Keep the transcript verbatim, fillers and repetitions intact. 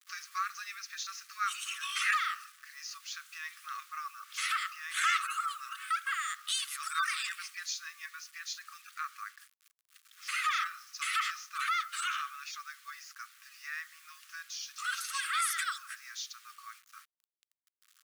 To jest bardzo niebezpieczna sytuacja. Chrisu, przepiękna obrona. Przepiękna obrona. I od razu niebezpieczny, niebezpieczny kontratak. Co tu się stanie? Wracamy na środek boiska. dwie minuty trzydzieści sekund jeszcze do końca.